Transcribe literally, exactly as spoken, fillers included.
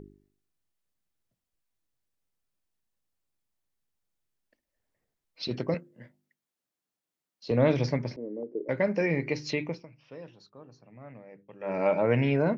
Si te cuen- si no es, la están pasando mal. Acá te dije que es chico, están feas las colas, hermano, eh, por la avenida.